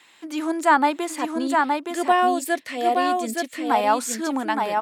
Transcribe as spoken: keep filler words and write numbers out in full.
दिहुनजानाय बेसादनि गोबाव जोरथायारि दिन्थिफुंनायाव सोमोनांदों।